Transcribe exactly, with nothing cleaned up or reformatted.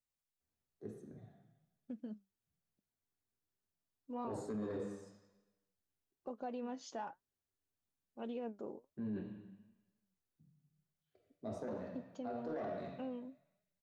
ですね。まあ、おすすめです。わかりました。ありがとうん。まあう。あ、行っそうね。あとてみます。はね、うん。